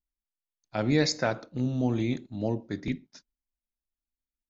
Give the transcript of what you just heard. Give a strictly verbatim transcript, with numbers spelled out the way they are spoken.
Havia estat un molí molt petit.